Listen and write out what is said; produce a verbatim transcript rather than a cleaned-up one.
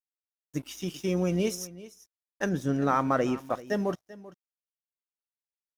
deg tiktiwin-is amzun leɛmeṛ yeffeɣ tamurt